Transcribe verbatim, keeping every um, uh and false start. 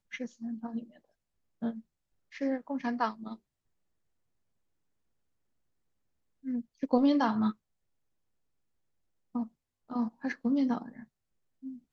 是四人帮里面的。嗯，是共产党吗？嗯，是国民党吗？哦哦，他是国民党的人。嗯